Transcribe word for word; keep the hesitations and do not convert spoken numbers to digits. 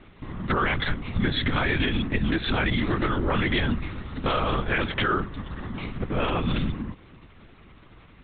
Correct. Misguided, and, and decided you were going to run again uh, after um,